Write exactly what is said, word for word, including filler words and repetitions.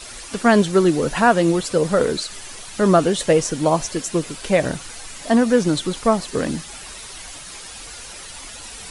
The friends really worth having were still hers. Her mother's face had lost its look of care, and her business was prospering.